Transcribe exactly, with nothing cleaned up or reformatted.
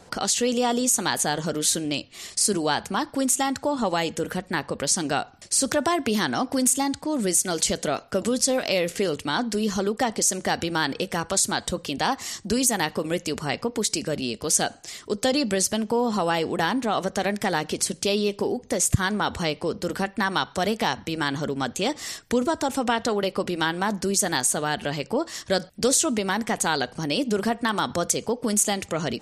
अस्ट्रेलियाली समाचारहरू सुन्ने। शुरूआतमा क्वीन्सल्याण्डको हवाई दुर्घटनाको प्रसंग। शुक्रबार बिहान क्वीन्सल्याण्डको रिजनल क्षेत्र कबूतर एयरफिल्डमा दुई हलुका किसिमका विमान एक आपसमा ठोकिँदा दुईजनाको मृत्यु भएको पुष्टि गरिएको छ। उत्तरी ब्रिस्बेनको हवाई उडान र अवतरणका लागि छुट्याइएको उक्त स्थानमा भएको दुर्घटनामा परेका विमानहरूमध्ये पूर्वतर्फबाट उडेको विमानमा दुईजना सवार रहेको र दोस्रो विमानका चालक भने दुर्घटनामा बचेको क्वीन्सल्याण्ड प्रहरी